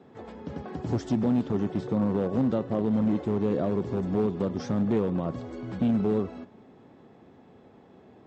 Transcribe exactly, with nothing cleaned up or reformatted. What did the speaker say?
پشتیبانی تاجیکستان و افغان در پارلمان اتحادیه اروپا باز به دوشنبه آمد. این بار